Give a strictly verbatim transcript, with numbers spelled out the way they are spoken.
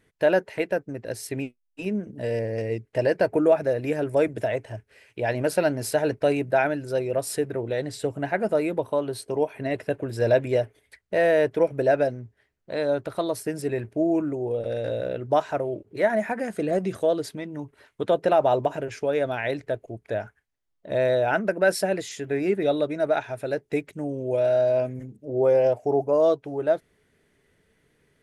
ثلاث حتت متقسمين. آه، التلاتة كل واحدة ليها الفايب بتاعتها. يعني مثلا الساحل الطيب ده عامل زي راس سدر والعين السخنة، حاجة طيبة خالص. تروح هناك تاكل زلابية، آه، تروح بلبن، آه، تخلص تنزل البول والبحر و... يعني حاجة في الهادي خالص منه، وتقعد تلعب على البحر شوية مع عيلتك وبتاع. آه، عندك بقى الساحل الشرير، يلا بينا بقى حفلات تكنو و... وخروجات ولف